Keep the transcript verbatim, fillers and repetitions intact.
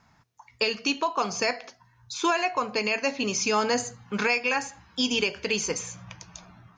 El tipo concept suele contener definiciones, reglas y directrices.